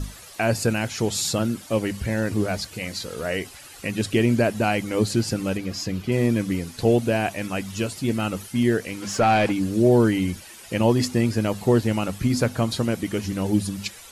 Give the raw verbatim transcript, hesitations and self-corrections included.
as an actual son of a parent who has cancer, right? And just getting that diagnosis and letting it sink in and being told that, and like just the amount of fear, anxiety, worry, and all these things. And of course, the amount of peace that comes from it because you know who's in